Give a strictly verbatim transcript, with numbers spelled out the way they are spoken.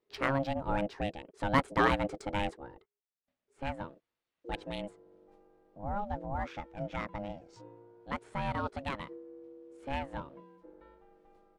challenging or intriguing. So let's dive into today's word, Seizo, which means world of worship in Japanese. Let's say it all together. Seizo.